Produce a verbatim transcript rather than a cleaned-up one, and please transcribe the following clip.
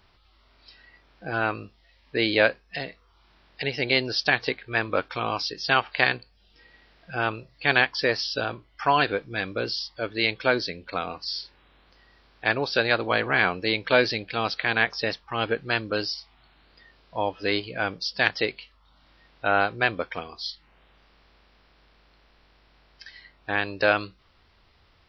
Um, the uh, anything in the static member class itself can um, can access um, private members of the enclosing class, and also the other way around. The enclosing class can access private members of the um, static uh, member class. And um,